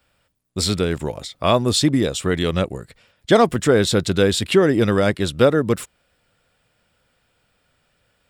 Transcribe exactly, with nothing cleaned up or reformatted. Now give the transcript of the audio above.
This is Dave Ross on the C B S Radio Network. General Petraeus said today security in Iraq is better, but